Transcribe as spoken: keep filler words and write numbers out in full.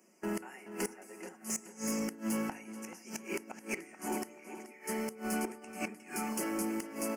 I miss other gums. I investigate particular food behavior. What do you do?